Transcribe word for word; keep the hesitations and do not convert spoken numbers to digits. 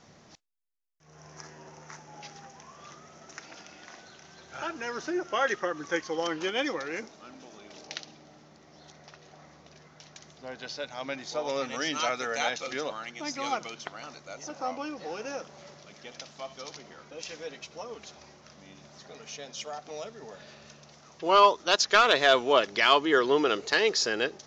I've never seen a fire department take so long to get anywhere, dude. Unbelievable. I just said, how many Sutherland well, Marines are there in Ashtabula? It's Thank the God. Other boats around it. That's, That's unbelievable. It is. Like, get the fuck over here. Especially if it explodes. I mean, it's going to shed shrapnel everywhere. Well, that's got to have, what, Galvey or aluminum tanks in it.